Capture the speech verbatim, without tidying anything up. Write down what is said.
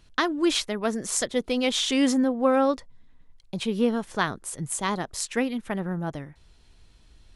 I wish there wasn't such a thing as shoes in the world." And she gave a flounce and sat up straight in front of her mother.